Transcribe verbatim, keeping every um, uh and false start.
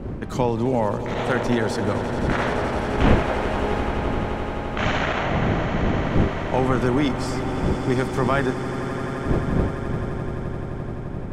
the Cold War thirty years ago. Over the weeks, we have provided